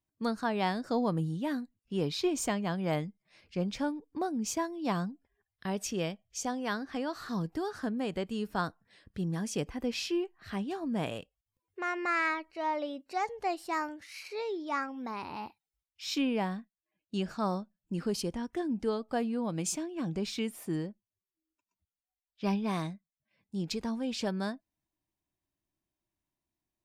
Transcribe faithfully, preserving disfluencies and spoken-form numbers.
孟浩然和我们一样，也是襄阳人，人称孟襄阳。而且襄阳还有好多很美的地方，比描写他的诗还要美。妈妈，这里真的像诗一样美。是啊，以后你会学到更多关于我们襄阳的诗词。冉冉，你知道为什么